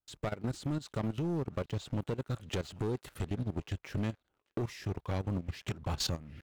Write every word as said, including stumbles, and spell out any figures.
پرنس منز کمزور بچس متعلق اکھ جذبٲتی فلم وچھِتھ چھُ مےٚ اوٚش رُکاوُن مُشکل باسان۔